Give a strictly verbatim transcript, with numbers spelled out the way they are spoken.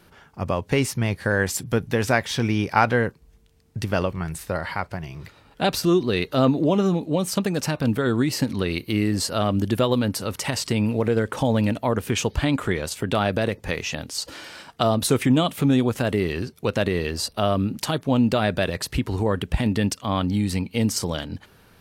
about pacemakers, but there's actually other developments that are happening. Absolutely. Um, one of them, one something that's happened very recently is um, the development of testing what they're calling an artificial pancreas for diabetic patients. Um, so if you're not familiar with that is, what that is, um, type one diabetics, people who are dependent on using insulin,